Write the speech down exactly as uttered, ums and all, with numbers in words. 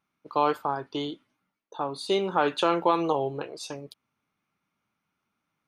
唔該快啲，頭先喺將軍澳名勝